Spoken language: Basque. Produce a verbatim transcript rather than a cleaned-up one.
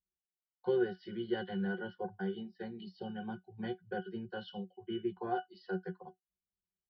Kode Zibilaren erreforma egin zen gizon-emakumeek berdintasun juridikoa izateko.